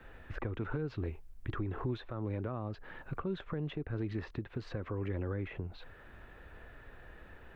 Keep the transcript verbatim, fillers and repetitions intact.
Scout of Hursley, between whose family and ours a close friendship has existed for several generations.